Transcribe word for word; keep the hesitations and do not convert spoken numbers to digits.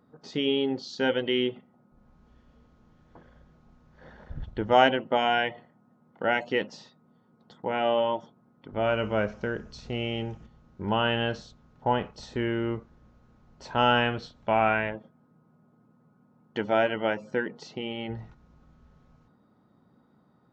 fourteen seventy divided by bracket twelve divided by thirteen minus zero point two times five divided by thirteen